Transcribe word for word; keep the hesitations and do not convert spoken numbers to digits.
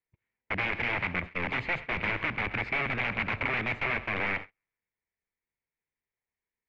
Ese aspecto, el presidente de la plataforma de Sala Power.